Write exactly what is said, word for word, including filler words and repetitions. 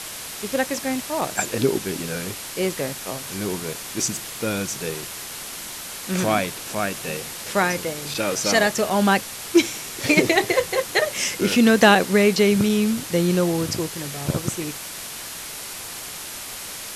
Do you feel like it's going fast? A, a little bit, you know. It is going fast. A little bit. This is Thursday. Mm-hmm. Pride. Pride Day. Friday. Shout, Shout out to all my... If you know that Ray J meme, then you know what we're talking about. Obviously...